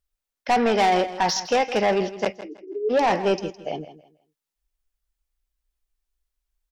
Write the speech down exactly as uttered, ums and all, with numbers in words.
kamera askeak erabiltzeko aukera ageri zen.